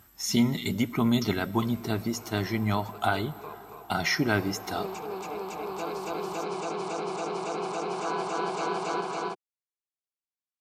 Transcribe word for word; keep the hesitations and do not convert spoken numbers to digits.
Sean est diplômé de la Bonita Vista Junior High à Chula Vista.